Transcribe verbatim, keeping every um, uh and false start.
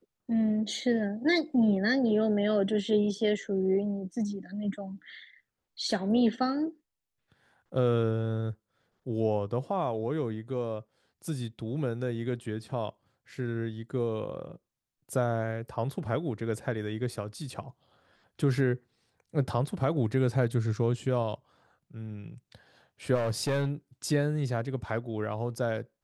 嗯，是的。那你呢？你有没有就是一些属于你自己的那种小秘方？呃，我的话，我有一个自己独门的一个诀窍，是一个在糖醋排骨这个菜里的一个小技巧，就是那糖醋排骨这个菜，就是说需要，嗯，需要先煎一下这个排骨，然后再